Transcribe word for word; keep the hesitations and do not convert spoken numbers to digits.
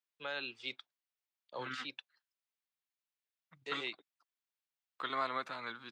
اسمها الفيتو او مم. الفيتو. ايه هي؟ كل معلوماتي عن الفيتو